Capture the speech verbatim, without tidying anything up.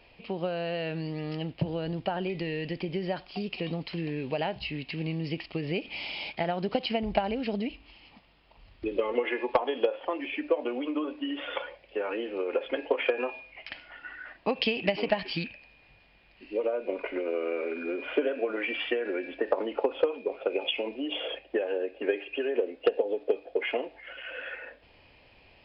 Pour, euh, pour nous parler de, de tes deux articles dont tu, voilà, tu, tu voulais nous exposer. Alors, de quoi tu vas nous parler aujourd'hui ? Eh ben, moi, je vais vous parler de la fin du support de Windows dix qui arrive la semaine prochaine. Ok, ben c'est parti. Voilà, donc le, le célèbre logiciel édité par Microsoft dans sa version dix qui, a, qui va expirer là, le quatorze octobre prochain.